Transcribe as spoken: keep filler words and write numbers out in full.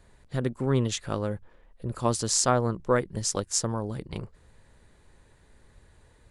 had a greenish color, and caused a silent brightness like summer lightning.